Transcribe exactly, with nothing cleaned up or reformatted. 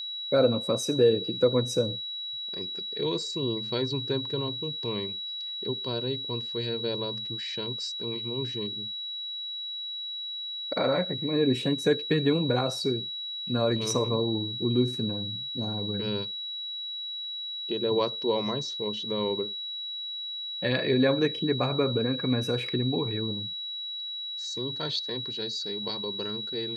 Cara, não faço ideia. O que que tá acontecendo? Ent- Eu, assim, faz um tempo que eu não acompanho. Eu parei quando foi revelado que o Shanks tem um irmão gêmeo. Caraca, que maneiro. O Shanks é que perdeu um braço na hora de salvar Aham. o, o Luffy na, na água, né? É, ele é o atual mais forte da obra. É, eu lembro daquele Barba Branca, mas acho que ele morreu, né? Sim, faz tempo já isso aí. O Barba Branca, ele